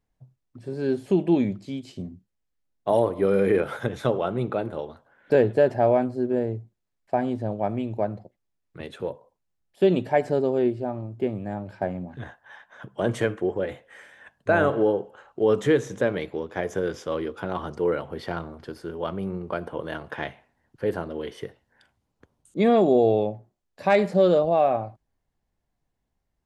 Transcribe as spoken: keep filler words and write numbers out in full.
就是《速度与激情》。哦，有有有，说玩命关头嘛，对，在台湾是被翻译成“玩命关头”。没错，所以你开车都会像电影那样开吗？完全不会。但哦，我我确实在美国开车的时候，有看到很多人会像就是玩命关头那样开，非常的危险。因为我开车的话，